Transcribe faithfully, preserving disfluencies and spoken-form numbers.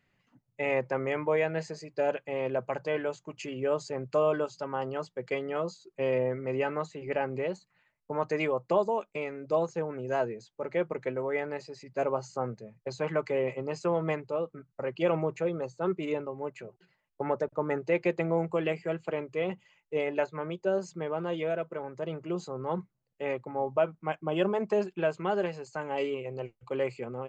Eh, también voy a necesitar eh, la parte de los cuchillos en todos los tamaños, pequeños, eh, medianos y grandes. Como te digo, todo en doce unidades. ¿Por qué? Porque lo voy a necesitar bastante. Eso es lo que en este momento requiero mucho y me están pidiendo mucho. Como te comenté que tengo un colegio al frente, eh, las mamitas me van a llegar a preguntar incluso, ¿no? Eh, como va, ma mayormente las madres están ahí en el colegio, ¿no?